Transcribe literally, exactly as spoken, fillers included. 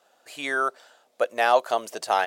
here, but now comes the time